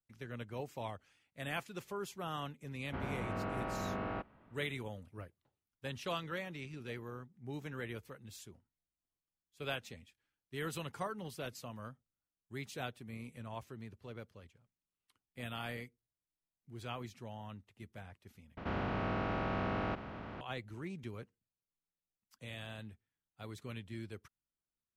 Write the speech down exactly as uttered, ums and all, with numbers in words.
they're going to go far. And after the first round in the N B A, it's, it's radio only. Right. Then Sean Grandy, who they were moving radio, threatened to sue him. So that changed. The Arizona Cardinals that summer reached out to me and offered me the play-by-play job. And I was always drawn to get back to Phoenix. I agreed to it, and I was going to do the